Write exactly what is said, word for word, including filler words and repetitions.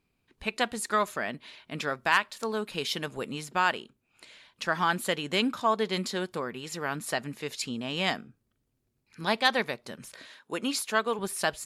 picked up his girlfriend, and drove back to the location of Whitney's body. Trahan said he then called it into authorities around seven fifteen a.m. Like other victims, Whitney struggled with substance